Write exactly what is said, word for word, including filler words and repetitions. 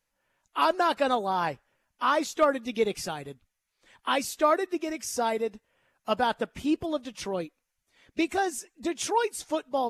I'm not going to lie. I started to get excited. I started to get excited about the people of Detroit because Detroit's football